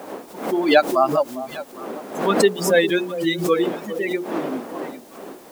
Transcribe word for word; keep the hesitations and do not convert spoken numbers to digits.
북부 약 마하 오 두 번째 미사일은 비행거리 팔백여 킬로미터